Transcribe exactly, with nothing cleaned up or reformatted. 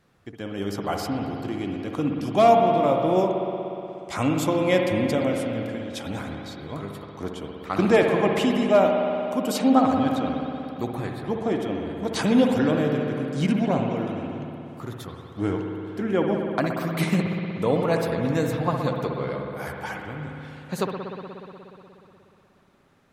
그렇기 때문에 여기서 말씀을 못 드리겠는데 그건 누가 보더라도 방송에 등장할 수 있는 표현이 전혀 아니었어요. 그렇죠. 그렇죠. 근데 그걸 피디가 그것도 생방 아니었잖아요. 녹화했죠. 녹화했잖아요. 그거 당연히 걸러내야 되는데 그건 일부러 안 걸러내는 거예요. 그렇죠. 왜요? 뜨려고? 아니 그게 너무나 재밌는 상황이었던 거예요. 아, 말로 해서